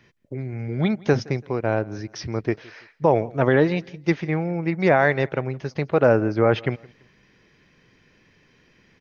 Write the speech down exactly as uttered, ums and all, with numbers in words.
com muitas temporadas e que se manter. Bom, na verdade a gente tem que definir um limiar, né, para muitas temporadas. Eu acho que